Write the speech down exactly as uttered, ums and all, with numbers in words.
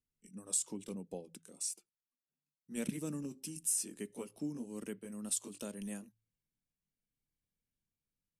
e non ascoltano podcast. Mi arrivano notizie che qualcuno vorrebbe non ascoltare neanche